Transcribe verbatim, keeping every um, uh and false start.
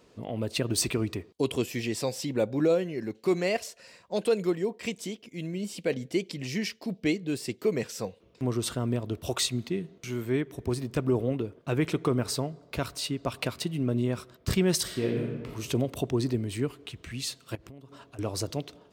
en matière de sécurité. Autre sujet sensible à Boulogne, le commerce. Antoine Goliot critique une municipalité qu'il juge coupée de ses commerçants. Moi, je serai un maire de proximité. Je vais proposer des tables rondes avec le commerçant, quartier par quartier, d'une manière trimestrielle, pour justement proposer des mesures qui puissent répondre à leurs attentes